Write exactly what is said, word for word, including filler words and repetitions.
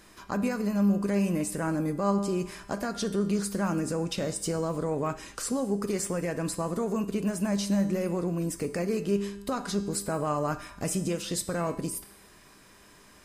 объявленному Украиной, странами Балтии, а также других стран из-за участия Лаврова. К слову, кресло рядом с Лавровым, предназначенное для его румынской коллеги, также пустовало, а сидевший справа представитель